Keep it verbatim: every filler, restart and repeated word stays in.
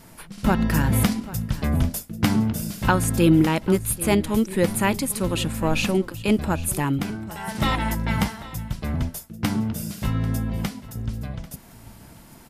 Podcast aus dem Leibniz-Zentrum für zeithistorische Forschung in Potsdam.